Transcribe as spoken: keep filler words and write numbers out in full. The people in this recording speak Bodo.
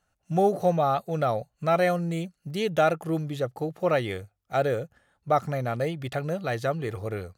मौघमआ उनाव नारायणनि दि डार्क रुम बिजाबखौ फरायो आरो बाखनायनानै बिथांनो लाइजाम लिरहरो।